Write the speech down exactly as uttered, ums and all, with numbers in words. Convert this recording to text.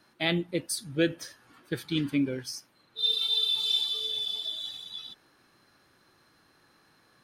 and its width fifteen fingers.